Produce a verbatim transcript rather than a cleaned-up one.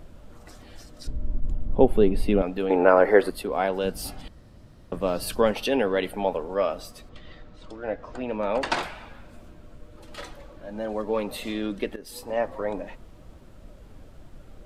Hopefully you can see what I'm doing now. Here's the two eyelets of uh, scrunched in already from all the rust. So we're going to clean them out. And then we're going to get this snap ring that